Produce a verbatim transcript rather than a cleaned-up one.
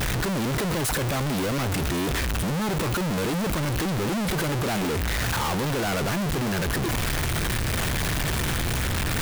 பக்கம் income tax கட்டாம ஏமாத்திட்டு இன்னொரு பக்கம் நிறைய பணத்தை வெளிநாட்டுக்கு அனுப்புறாங்களே, அவங்களாலதான் இப்படி நடக்குது.